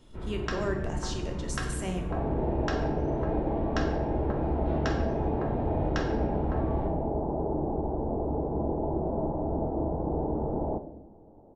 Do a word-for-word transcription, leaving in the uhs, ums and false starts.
He adored Bathsheba just the same.